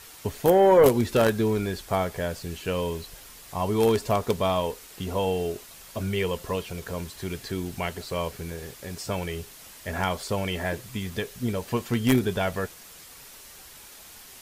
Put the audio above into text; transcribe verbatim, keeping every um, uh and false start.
Before we started doing this podcast and shows, uh, we always talk about the whole Emile approach when it comes to the two, Microsoft and, and Sony, and how Sony has these, you know, for, for you, the diverse